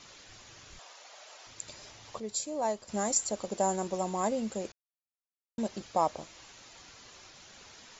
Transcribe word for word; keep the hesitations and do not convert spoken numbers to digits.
включи лайк настя когда она была маленькой и папа